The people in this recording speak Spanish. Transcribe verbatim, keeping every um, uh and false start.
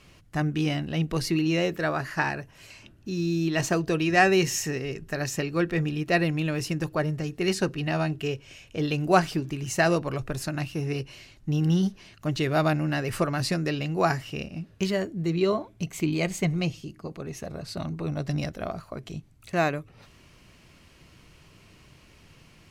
también, la imposibilidad de trabajar. Y las autoridades, eh, tras el golpe militar en mil novecientos cuarenta y tres, opinaban que el lenguaje utilizado por los personajes de Niní conllevaban una deformación del lenguaje. Ella debió exiliarse en México por esa razón, porque no tenía trabajo aquí. Claro.